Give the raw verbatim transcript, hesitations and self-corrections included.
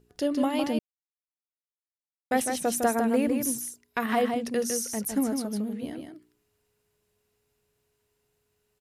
De Meiden. Ich weiß nicht, was daran lebenserhaltend ist, ein Zimmer zu renovieren.